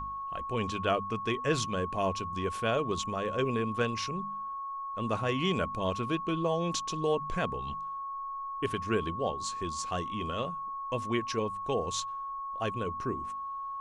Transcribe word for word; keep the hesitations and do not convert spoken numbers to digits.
I pointed out that the Esme part of the affair was my own invention, and the hyena part of it belonged to Lord Pabham, if it really was his hyena, of which, of course, I've no proof.